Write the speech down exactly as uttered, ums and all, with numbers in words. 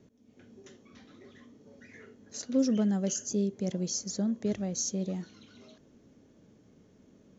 служба новостей первый сезон первая серия